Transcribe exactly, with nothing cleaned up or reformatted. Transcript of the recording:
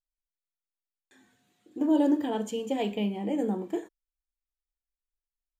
ഇതുപോലെ ഒന്ന് colour change ആയിക്കഴിഞ്ഞാൽ ഇത് നമുക്ക്